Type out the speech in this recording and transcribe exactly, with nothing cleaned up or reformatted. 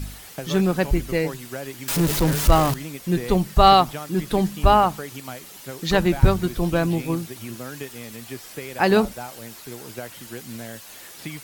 Je me répétais, ne tombe pas, ne tombe pas, ne tombe pas. J'avais peur de tomber amoureux. Alors,